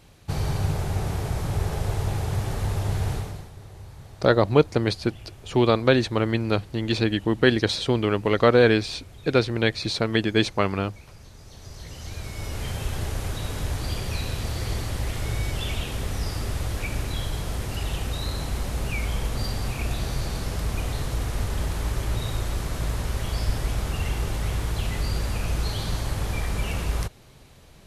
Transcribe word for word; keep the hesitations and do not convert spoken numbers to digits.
Ta jagab mõtlemist, et suudan välismaale minna ning isegi kui Belgiasse suundumine pole karjääris edasiminek, siis saan veidi teist maailma näha.